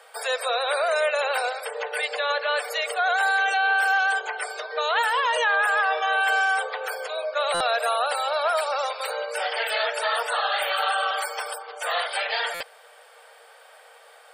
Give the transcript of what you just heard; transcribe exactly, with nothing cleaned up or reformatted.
से बड़ा विचाराचे काळा तुकाराम तुकाराम सगळ्याचा माया सगळ्या